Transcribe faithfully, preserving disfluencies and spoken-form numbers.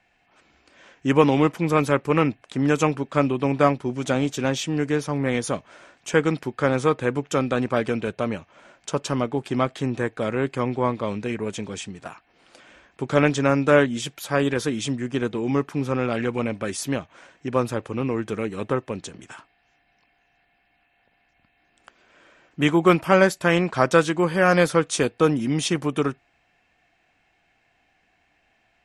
이번 오물풍선 살포는 김여정 북한 노동당 부부장이 지난 십육일 성명에서 최근 북한에서 대북전단이 발견됐다며 처참하고 기막힌 대가를 경고한 가운데 이루어진 것입니다. 북한은 지난달 이십사일에서 이십육일에도 오물풍선을 날려보낸 바 있으며 이번 살포는 올 들어 여덟 번째입니다. 미국은 팔레스타인 가자지구 해안에 설치했던 임시부두를